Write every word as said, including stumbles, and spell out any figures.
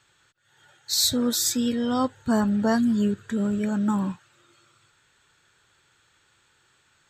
Susilo Bambang Yudhoyono